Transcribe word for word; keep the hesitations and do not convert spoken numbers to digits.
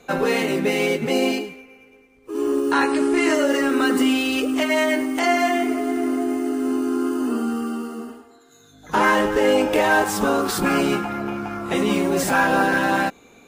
When he made me, I can feel it in my D N A. I think God smokes weed, and he was high.